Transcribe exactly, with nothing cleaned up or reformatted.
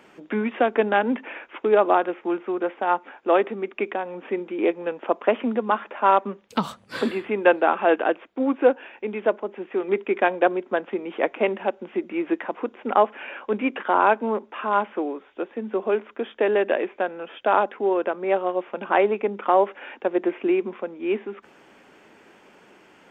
Büßer genannt. Früher war das wohl so, dass da Leute mitgegangen sind, die irgendein Verbrechen gemacht haben. Ach. Und die sind dann da halt als Buße in dieser Prozession mitgegangen, damit man sie nicht erkennt, hatten sie diese Kapuzen auf. Und die tragen Passos. Das sind so Holzgestelle, da ist dann eine Statue oder mehrere von Heiligen drauf. Da wird das Leben von Jesus